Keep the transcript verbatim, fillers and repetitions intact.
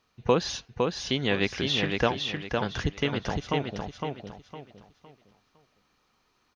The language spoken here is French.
Pos, Pos signe avec le sultan un traité mettant fin au conflit.